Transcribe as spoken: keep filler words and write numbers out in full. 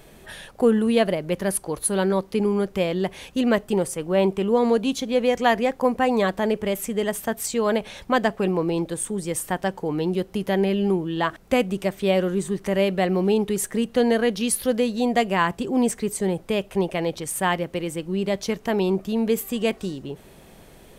Con lui avrebbe trascorso la notte in un hotel. Il mattino seguente l'uomo dice di averla riaccompagnata nei pressi della stazione, ma da quel momento Susie è stata come inghiottita nel nulla. Teddy Cafiero risulterebbe al momento iscritto nel registro degli indagati, un'iscrizione tecnica necessaria per eseguire accertamenti investigativi.